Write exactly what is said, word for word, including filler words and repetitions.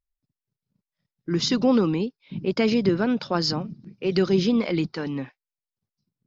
Le second nommé est âgé de vingt-trois ans et d'origine lettonne.